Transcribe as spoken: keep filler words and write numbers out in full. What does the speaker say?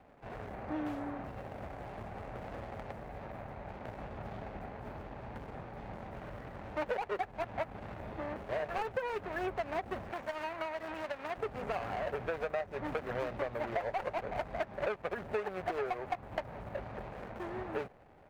I feel like read the message because I don't know what any of the messages are. If there's a message, put your hands on the wheel. The first thing you do is